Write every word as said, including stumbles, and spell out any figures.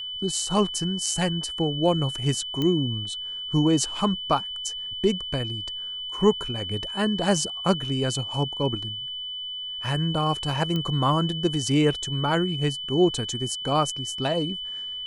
the Sultan sent for one of his grooms, who is humpbacked, big-bellied, crook-legged, and as ugly as a hobgoblin. And after having commanded the vizier to marry his daughter to this ghastly slave,